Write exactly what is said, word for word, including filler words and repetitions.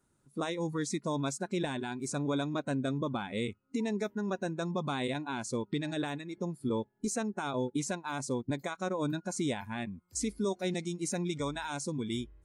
Flyover si Thomas na kilala ang isang walang matandang babae. Tinanggap ng matandang babae ang aso, pinangalanan itong Flock, isang tao, isang aso, nagkakaroon ng kasiyahan. Si Flock ay naging isang ligaw na aso muli.